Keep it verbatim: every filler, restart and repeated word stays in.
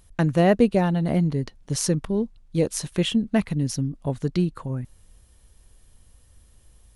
And there began and ended the simple yet sufficient mechanism of the decoy.